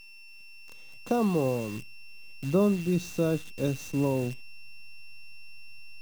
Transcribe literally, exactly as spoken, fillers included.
Come on, don't be such a slob.